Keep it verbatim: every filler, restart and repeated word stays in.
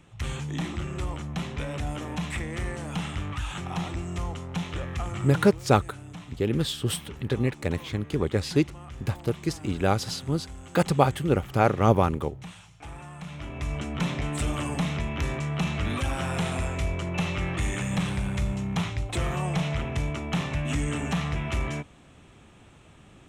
مےٚ کھژ ژکھ ییٚلہ مےٚ سُست انٹرنیٹ کنیکشن کہ وجہ سۭتۍ دفتر کس اجلاسس منٛز کتھ باتھِ ہُند رفتار راوان گوٚو۔